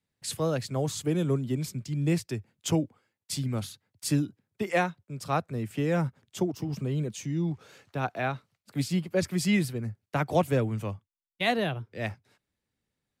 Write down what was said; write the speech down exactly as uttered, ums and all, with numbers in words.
Frederiksen og Svende Lund Jensen de næste to timers tid. Det er den trettende april to tusind og enogtyve. Der er, skal vi sige, hvad skal vi sige det, Svende? Der er gråt vejr udenfor. Ja, det er der. Ja.